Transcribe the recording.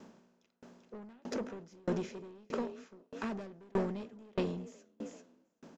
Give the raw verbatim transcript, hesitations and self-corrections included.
Un altro prozio di Federico fu Adalberone di Reims.